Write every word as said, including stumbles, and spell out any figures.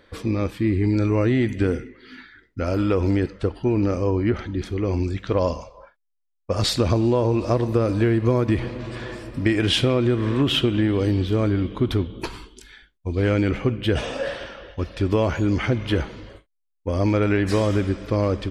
ما فيه من الوعيد لعلهم يتقون أو يحدث لهم ذكرا. فأصلح الله الأرض لعباده بإرسال الرسل وإنزال الكتب وبيان الحجة واتضاح المحجة، وأمر العباد بالطاعة